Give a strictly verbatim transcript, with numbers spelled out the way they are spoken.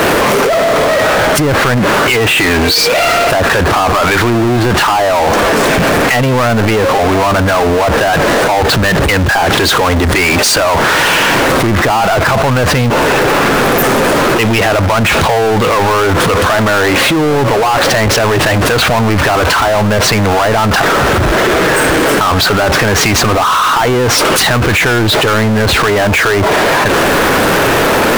different issues that could pop up. If we lose a tile anywhere in the vehicle, we want to know what that ultimate impact is going to be. So we've got a couple missing. We had a bunch pulled over the primary fuel, the LOX tanks, everything. This one, we've got a tile missing right on top. Um, so that's going to see some of the highest temperatures during this re-entry.